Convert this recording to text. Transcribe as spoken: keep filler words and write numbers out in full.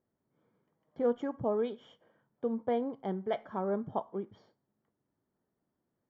Teochew Porridge tumpeng and Blackcurrant Pork Ribs